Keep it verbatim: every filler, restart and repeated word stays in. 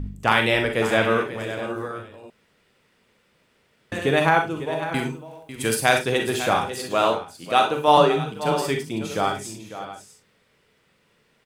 dynamic as ever. Whenever he's gonna have the volume, he just has to hit the shots. Well, he got the volume. He took sixteen shots.